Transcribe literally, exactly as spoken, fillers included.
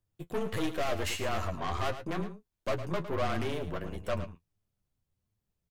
वैकुण्ठैकादश्याः माहात्म्यं पद्मपुराणे वर्णितम्।